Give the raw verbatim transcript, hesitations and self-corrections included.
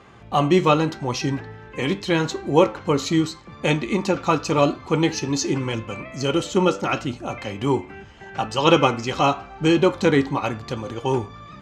Ambivalent motion. Eritreans work pursues and intercultural connections in Melbourne. ዘርሱ መጽናዕቲ አካይዱ ኣብ ዘቐረባ ግዜኻ ብዶክተሬት ማዕርግ ተመሪቑ